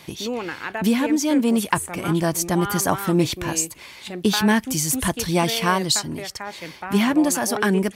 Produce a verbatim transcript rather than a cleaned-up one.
Wir haben sie ein wenig abgeändert, damit es auch für mich passt. Ich mag dieses Patriarchalische nicht. Wir haben das also angepasst,